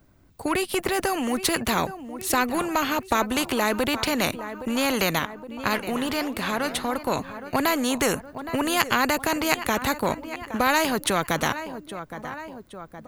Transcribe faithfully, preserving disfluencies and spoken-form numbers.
ᱠᱩᱲᱤ ᱜᱤᱫᱽᱨᱟᱹ ᱫᱚ ᱢᱩᱪᱟᱹᱫ ᱫᱷᱟᱣ ᱥᱟᱹᱜᱩᱱ ᱢᱟᱦᱟ ᱯᱟᱵᱽᱞᱤᱠ ᱞᱟᱭᱵᱨᱮᱨᱤ ᱴᱷᱮᱱᱮ ᱧᱮᱞ ᱞᱮᱱᱟ ᱟᱨ ᱩᱱᱤᱨᱮᱱ ᱜᱷᱟᱨᱚᱸᱡᱽ ᱦᱚᱲ ᱠᱚ ᱚᱱᱟ ᱧᱤᱫᱟᱹ ᱩᱱᱤᱭᱟᱜ ᱟᱫ ᱟᱠᱟᱱ ᱨᱮᱭᱟᱜ ᱠᱟᱛᱷᱟ ᱠᱚ ᱵᱟᱲᱟᱭ ᱦᱚᱪᱚ ᱟᱠᱟᱫᱟ ᱾